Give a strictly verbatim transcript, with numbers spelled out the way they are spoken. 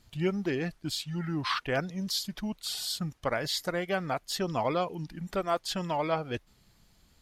Studierende des Julius-Stern-Instituts sind Preisträger nationaler und internationaler Wettbewerbe.